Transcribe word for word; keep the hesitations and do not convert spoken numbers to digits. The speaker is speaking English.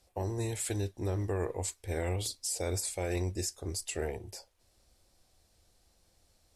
Only a finite number of pairs satisfying this constraint.